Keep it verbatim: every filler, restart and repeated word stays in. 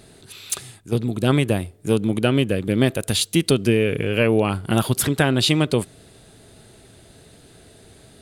זה עוד מוקדם מדי, זה עוד מוקדם מדי, באמת, התשתית עוד רעועה, אנחנו צריכים את האנשים הטוב.